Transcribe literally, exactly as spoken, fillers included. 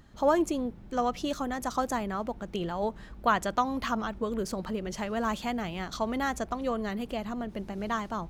เพราะว่าจริงๆเราว่าพี่เขาน่าจะเข้าใจนะปกติแล้วกว่าจะต้องทำอาร์ตเวิร์กหรือส่งผลิตมันใช้เวลาแค่ไหนอ่ะเขาไม่น่าจะต้องโยนงานให้แกถ้ามันเป็นไปไม่ได้เปล่า